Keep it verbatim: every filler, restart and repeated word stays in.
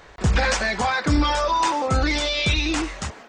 That's that guacamole.